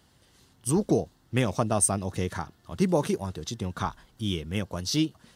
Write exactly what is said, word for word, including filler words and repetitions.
如果没有换到三 OK 卡，你没去换到这张卡也没有关系。